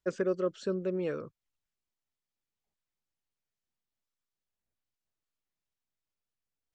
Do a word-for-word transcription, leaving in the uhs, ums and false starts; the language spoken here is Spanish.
ser otra opción de miedo.